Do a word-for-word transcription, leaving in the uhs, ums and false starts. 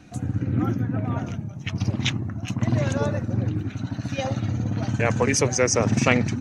Yeah, police officers are trying to